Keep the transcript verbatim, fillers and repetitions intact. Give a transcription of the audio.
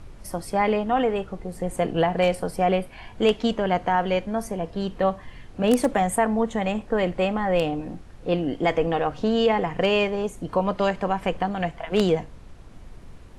sociales, no le dejo que use las redes sociales, le quito la tablet, no se la quito. Me hizo pensar mucho en esto del tema de el, la tecnología, las redes y cómo todo esto va afectando nuestra vida.